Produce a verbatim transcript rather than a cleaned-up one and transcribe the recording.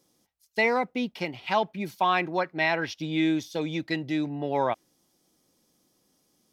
Therapy can help you find what matters to you so you can do more of it.